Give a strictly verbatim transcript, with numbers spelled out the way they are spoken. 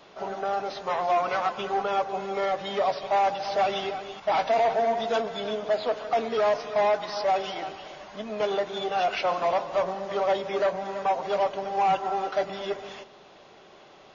كنا نسمع أو نعقل ما كنا في أصحاب السعير فاعترفوا بذنبهم فسحقا لأصحاب السعير. إن الذين يخشون ربهم بالغيب لهم مغفرة وأجر كبير.